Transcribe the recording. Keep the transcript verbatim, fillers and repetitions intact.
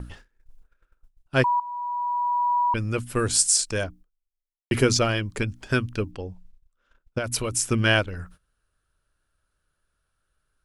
I in the first step, because I am contemptible. That's what's the matter.